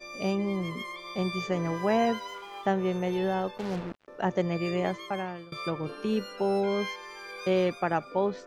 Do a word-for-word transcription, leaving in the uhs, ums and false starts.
en, en diseño web. También me ha ayudado como a tener ideas para los logotipos, eh, para post